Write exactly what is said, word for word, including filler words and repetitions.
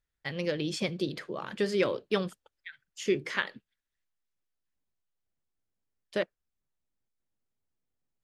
那个离线地图啊，就是有用去看。对。